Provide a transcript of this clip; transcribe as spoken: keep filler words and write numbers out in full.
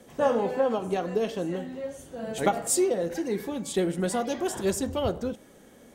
Non, mon frère me regardait chaudement. Je suis parti, tu sais, des fois, je, je me sentais pas stressé pas en tout.